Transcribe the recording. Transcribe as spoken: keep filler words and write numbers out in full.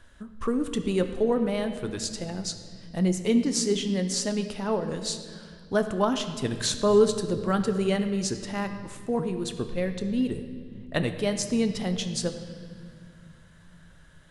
proved to be a poor man for this task, and his indecision and semi-cowardice left Washington exposed to the brunt of the enemy's attack before he was prepared to meet it, and against the intentions of